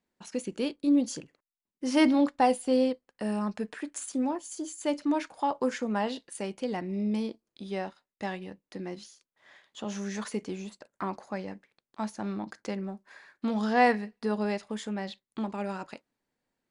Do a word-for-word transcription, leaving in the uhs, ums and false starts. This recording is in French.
parce que c'était inutile. J'ai donc passé, heu, un peu plus de six mois, six sept mois je crois au chômage. Ça a été la meilleure période de ma vie. Genre je vous jure, c'était juste incroyable. Oh ça me manque tellement. Mon rêve de re-être au chômage. On en parlera après.